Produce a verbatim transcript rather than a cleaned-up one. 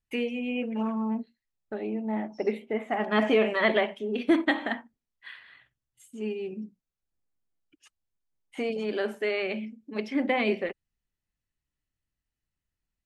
Sí, no, soy una tristeza nacional aquí. Sí, sí, lo sé. Mucha gente me dice,